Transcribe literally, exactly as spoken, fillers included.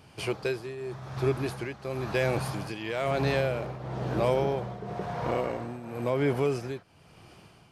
Защото тези трудни строителни дейности, взривявания, ново, нови възли,